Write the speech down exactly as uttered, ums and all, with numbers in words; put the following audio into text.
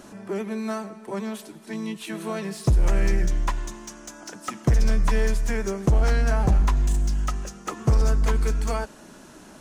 Baby, но понял, что ты ничего не стоишь. А теперь, надеюсь, ты довольна. Это была только твоя